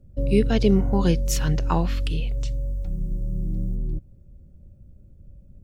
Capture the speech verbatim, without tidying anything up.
über dem Horizont aufgeht.